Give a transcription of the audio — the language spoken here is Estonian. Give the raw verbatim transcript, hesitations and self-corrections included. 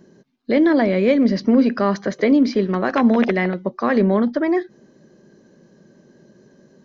Lennale jäi eelmisest muusika-aastast enim silma väga moodi läinud vokaali moonutamine?